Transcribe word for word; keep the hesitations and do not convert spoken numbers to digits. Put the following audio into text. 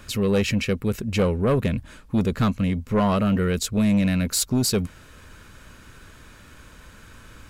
its relationship with Joe Rogan, who the company brought under its wing in an exclusive